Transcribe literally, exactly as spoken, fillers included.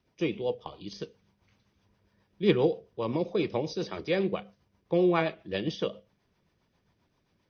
最多跑一次。例如，我们会同市场监管、公安、人社